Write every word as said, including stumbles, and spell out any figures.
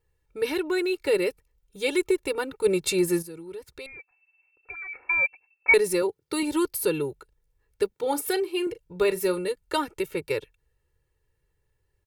مہربٲنی کٔرتھ ییٚلہ تہ تمن کنہ چیزٕچ ضروٗرت پیٚیہِ کٔرزیٚو تُہۍ رُت سلوک تہٕ پونٛسن ہٕنٛدۍ بٔرزیٚو نہٕ کانٛہہ تہ فکر۔